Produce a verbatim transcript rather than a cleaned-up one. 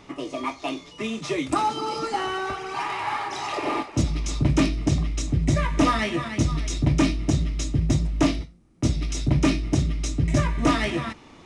Attention, attention. D J. Hold up. Not mine. Not mine.